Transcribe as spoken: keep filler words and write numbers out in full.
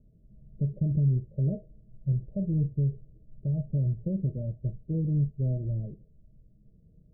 The company collects and publishes data and photographs of buildings worldwide.